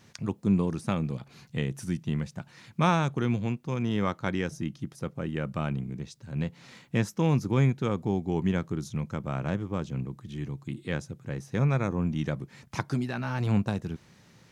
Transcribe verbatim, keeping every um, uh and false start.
ロックンロールサウンドが、えー、続いていました。まあこれも本当に分かりやすい Keep the Fire Burning でしたね。えー、SixTONES Going to a Go Go ミラクルズのカバーライブバージョンろくじゅうろくい、エアサプライさよならロンリーラブ。巧みだな日本タイトル。